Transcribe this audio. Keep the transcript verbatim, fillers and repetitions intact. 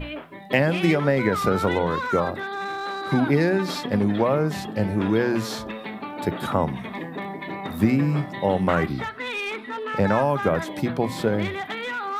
and the Omega, says the Lord God, who is, and who was, and who is to come, the Almighty. And all God's people say,